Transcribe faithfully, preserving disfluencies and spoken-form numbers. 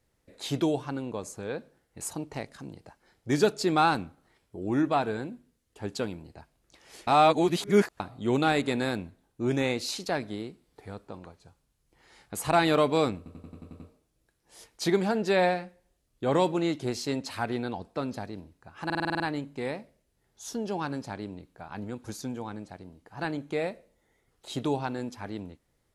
기도하는 것을 선택합니다. 늦었지만 올바른 결정입니다. 아, 요나에게는 은혜의 시작이 되었던 거죠. 사랑 여러분, 지금 현재 여러분이 계신 자리는 어떤 자리입니까? 하나님께 순종하는 자리입니까? 아니면 불순종하는 자리입니까? 하나님께 기도하는 자리입니까?